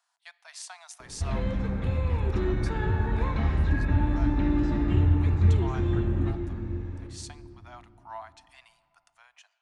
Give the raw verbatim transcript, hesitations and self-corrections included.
Yet they sang as they sailed.